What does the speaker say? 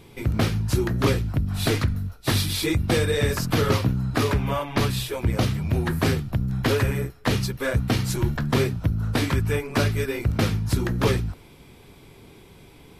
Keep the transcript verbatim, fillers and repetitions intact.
To it, shake, shake that ass, girl. Little mama, show me how you move it. Go ahead, put your back into it. Do your thing like it ain't nothing to it.